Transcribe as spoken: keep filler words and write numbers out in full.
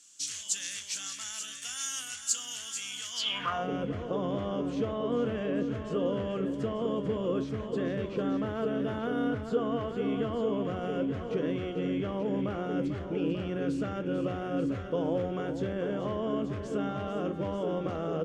آبشار زلف تا پشت کمر قد تا قیامت کی قیامت میرسد بر قامت آن سر قامت